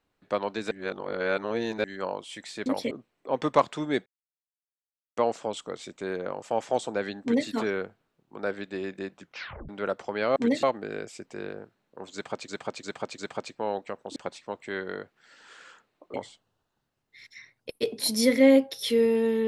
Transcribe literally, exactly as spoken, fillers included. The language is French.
pendant des années. Hanoï a eu un succès okay. un, un peu partout, mais pas en France, quoi. C'était, enfin, en France, on avait une petite, euh, on avait des, des, des de la première heure, petite heure, mais c'était, on faisait pratiquer, pratiquer, pratiquer, pratiquement aucun concert, pratiquement que. Et tu dirais que